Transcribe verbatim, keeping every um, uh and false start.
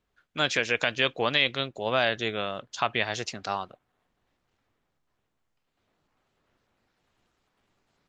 那确实感觉国内跟国外这个差别还是挺大的。